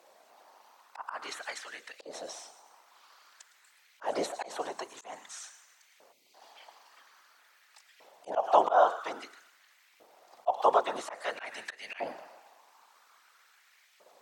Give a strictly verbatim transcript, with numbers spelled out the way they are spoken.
are these isolated cases? Are these isolated events? In October twenty, October twenty-second, nineteen thirty-nine,